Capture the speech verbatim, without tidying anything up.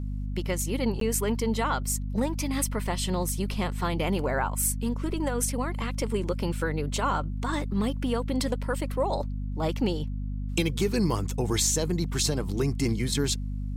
Because you didn't use LinkedIn Jobs. LinkedIn has professionals you can't find anywhere else, including those who aren't actively looking for a new job, but might be open to the perfect role, like me. In a given month, over seventy percent of LinkedIn users